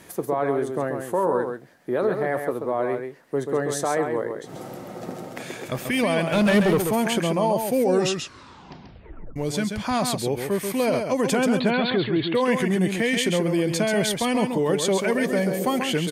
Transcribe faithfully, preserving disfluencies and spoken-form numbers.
If the body was going forward, the other half of the body was going sideways. A feline unable to function on all fours was impossible for Flip. Over time, the task is restoring communication over the entire spinal cord so everything functions